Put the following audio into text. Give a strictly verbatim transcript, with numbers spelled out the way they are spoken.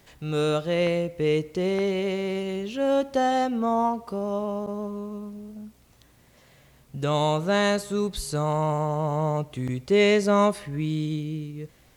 me répéter je t'aime encore. Dans un soupçon tu t'es enfui,